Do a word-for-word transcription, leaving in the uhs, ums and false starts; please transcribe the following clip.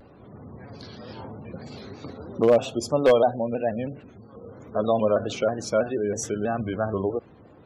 باش بسم الله الرحمن الرحیم. اللهم رب اشرح لي صدري ويسر لي امري واحلل عقدة